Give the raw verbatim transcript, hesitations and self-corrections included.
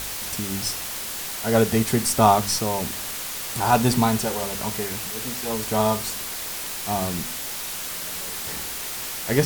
teams. I got a day trade stocks, so I had this mindset where like, okay, working sales jobs, um,